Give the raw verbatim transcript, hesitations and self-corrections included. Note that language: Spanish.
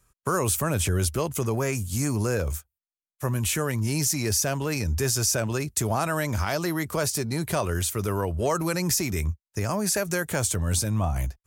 Burrow's furniture is built for the way you live. From ensuring easy assembly and disassembly to honoring highly requested new colors for their award-winning seating, they always have their customers in mind.